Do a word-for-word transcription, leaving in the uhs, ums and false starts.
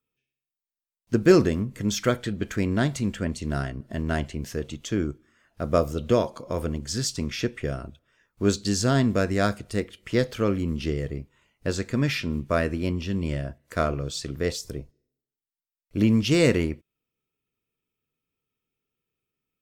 The building, constructed between nineteen twenty-nine and nineteen thirty-two above the dock of an existing shipyard, was designed by the architect Pietro Lingeri as a commission by the engineer Carlo Silvestri. Lingeri